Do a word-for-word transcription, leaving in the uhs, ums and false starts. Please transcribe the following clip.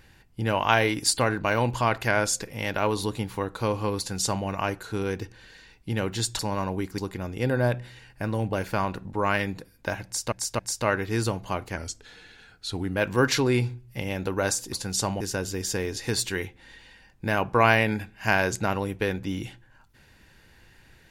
you know, I started my own podcast and I was looking for a co-host and someone I could, you know, just on a weekly looking on the internet. And lo and behold, I found Brian that had start, start, started his own podcast. So we met virtually, and the rest is in some ways, as they say, is history. Now, Brian has not only been the